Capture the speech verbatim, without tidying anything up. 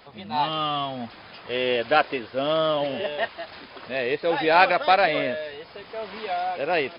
Não, é, dá tesão. É. Né? Esse é o Viagra paraense. É, esse aqui é o Viagra. Peraí.